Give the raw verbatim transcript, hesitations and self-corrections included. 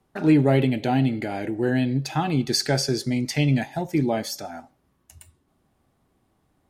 currently writing a dining guide wherein Tani discusses maintaining a healthy lifestyle.